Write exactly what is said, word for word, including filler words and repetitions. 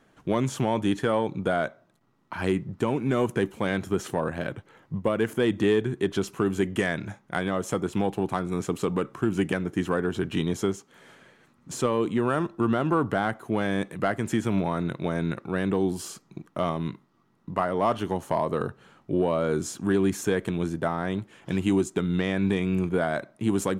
One small detail that I don't know if they planned this far ahead, but if they did, it just proves again, I know I've said this multiple times in this episode, but proves again that these writers are geniuses. So you rem- remember back when, back in season one, when Randall's um, biological father was really sick and was dying, and he was demanding that, he was like